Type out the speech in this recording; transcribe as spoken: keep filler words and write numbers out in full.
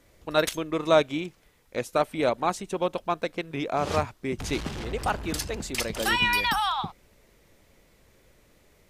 menarik mundur lagi. Estavia masih coba untuk mantekin di arah B C. Ini parkir tank sih mereka jadinya.